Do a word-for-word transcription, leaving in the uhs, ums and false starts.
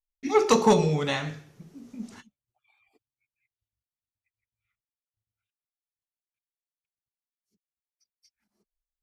Molto comune.